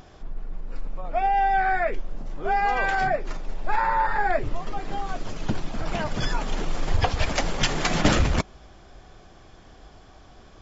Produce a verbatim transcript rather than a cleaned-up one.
Hey! Hey! Hey! Oh my God! Look out!